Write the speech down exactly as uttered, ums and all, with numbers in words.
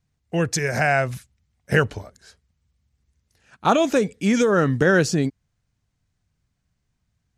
or to have hair plugs? I don't think either are embarrassing.